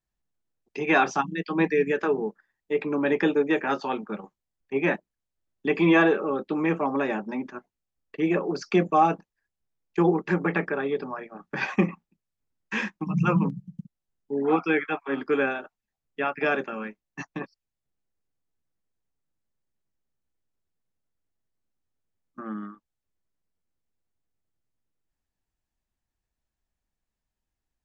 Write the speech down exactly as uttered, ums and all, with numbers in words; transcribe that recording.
ठीक है, और सामने तुम्हें दे दिया था वो एक न्यूमेरिकल दे दिया, कहा सॉल्व करो। ठीक है, लेकिन यार अ, तुम्हें फॉर्मूला याद नहीं था। ठीक है, उसके बाद जो उठक बैठक कराई है तुम्हारी वहां पे मतलब वो तो एकदम बिल्कुल अ, यादगार था भाई। हम्म।